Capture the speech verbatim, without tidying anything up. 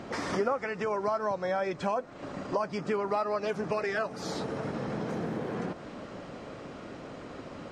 You're not going to do a runner on me, are you, Todd? Like you do a runner on everybody else.